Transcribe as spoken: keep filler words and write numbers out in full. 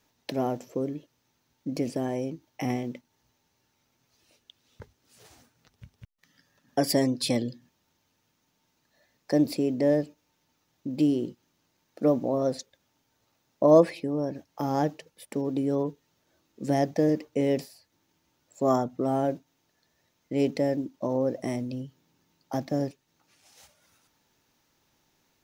thoughtful design and essential. Consider the proposed of your art studio, whether it's for plant, written, or any other